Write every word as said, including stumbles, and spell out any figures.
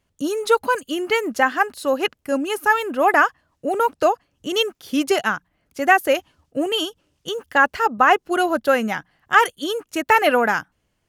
ᱤᱧ ᱡᱚᱠᱷᱚᱱ ᱤᱧᱨᱮᱱ ᱡᱟᱦᱟᱱ ᱥᱚᱦᱮᱫ ᱠᱟᱹᱢᱤᱭᱟᱹ ᱥᱟᱶᱤᱧ ᱨᱚᱲᱟ ᱩᱱ ᱚᱠᱛᱚ ᱤᱧᱤᱧ ᱠᱷᱤᱡᱟᱹᱜᱼᱟ ᱪᱮᱫᱟᱜ ᱥᱮ ᱩᱱᱤ ᱤᱧ ᱠᱟᱛᱷᱟ ᱵᱟᱭ ᱯᱩᱨᱟᱹᱣ ᱦᱚᱪᱚᱭᱤᱧᱟ ᱟᱨ ᱤᱧ ᱪᱮᱛᱟᱱᱮ ᱨᱚᱲᱟ ᱾